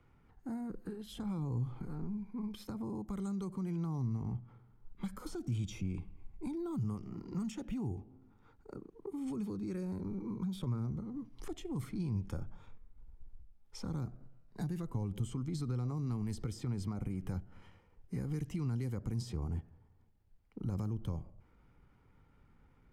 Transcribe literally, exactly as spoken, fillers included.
Uh, ciao, uh, stavo parlando con il nonno. Ma cosa dici? Il nonno non c'è più. Uh, volevo dire, insomma, facevo finta. Sara aveva colto sul viso della nonna un'espressione smarrita e avvertì una lieve apprensione. La valutò.